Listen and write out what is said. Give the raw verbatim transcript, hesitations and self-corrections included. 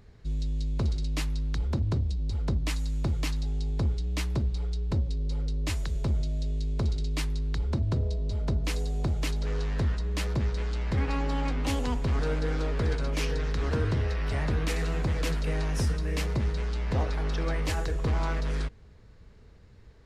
Welcome to another grind.